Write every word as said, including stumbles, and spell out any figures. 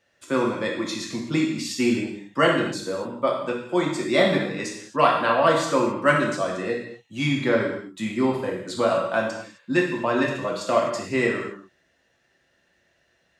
film of it, which is completely stealing Brendan's film, but the point at the end of it is, right, now I've stolen Brendan's idea, you go do your thing as well. And little by little, I've started to hear